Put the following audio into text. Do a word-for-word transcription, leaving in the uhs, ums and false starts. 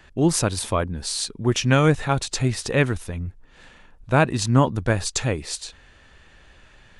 all-satisfiedness, which knoweth how to taste everything, that is not the best taste.